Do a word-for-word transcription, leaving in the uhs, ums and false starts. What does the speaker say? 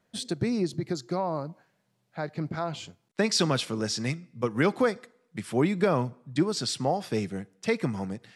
to be is because God had compassion. Thanks so much for listening. But real quick, before you go, do us a small favor, take a moment